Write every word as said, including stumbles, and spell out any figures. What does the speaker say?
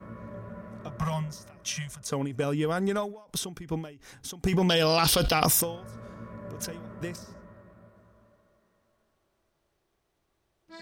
a bronze statue for Tony Bellew. And you know what? Some people may, some people may laugh at that thought. But I'll tell you what, this